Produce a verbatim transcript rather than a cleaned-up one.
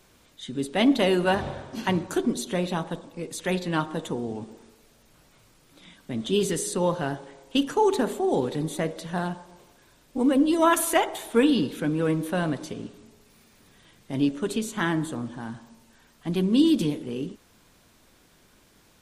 She was bent over and couldn't straight up, straighten up at all. When Jesus saw her, he called her forward and said to her, "Woman, you are set free from your infirmity." Then he put his hands on her, and immediately